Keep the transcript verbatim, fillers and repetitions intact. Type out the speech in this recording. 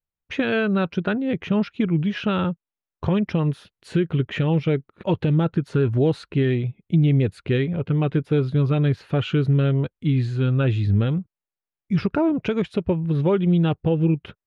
się na czytanie książki Rudisha, kończąc cykl książek o tematyce włoskiej i niemieckiej, o tematyce związanej z faszyzmem i z nazizmem. I szukałem czegoś, co pozwoli mi na powrót